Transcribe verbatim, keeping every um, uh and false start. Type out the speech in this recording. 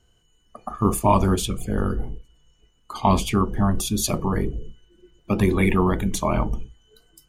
Her father's affair caused her parents to separate, but they later reconciled.